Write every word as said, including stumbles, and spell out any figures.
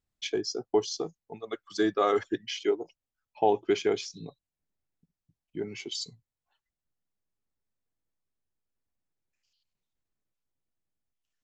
şeyse, hoşsa. Onların da kuzey daha öyleymiş diyorlar. Halk ve şey açısından. Görünüş açısından.